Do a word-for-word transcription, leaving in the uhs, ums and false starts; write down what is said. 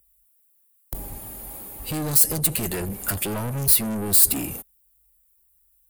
He was educated at Lawrence University.